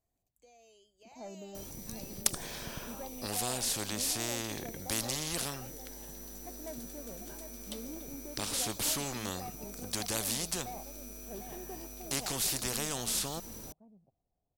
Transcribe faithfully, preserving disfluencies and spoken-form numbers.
On va se laisser bénir par ce psaume de David et considérer ensemble